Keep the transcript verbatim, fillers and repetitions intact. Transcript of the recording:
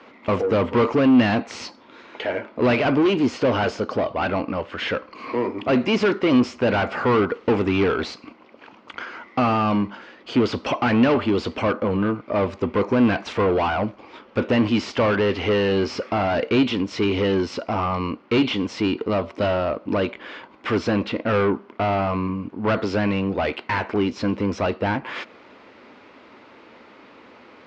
of the Brooklyn Nets. Okay. Like, I believe he still has the club. I don't know for sure. Mm-hmm. Like, these are things that I've heard over the years. Um, he was a, I know he was a part owner of the Brooklyn Nets for a while, but then he started his uh, agency, his um, agency of the, like, presenting or um, representing, like, athletes and things like that.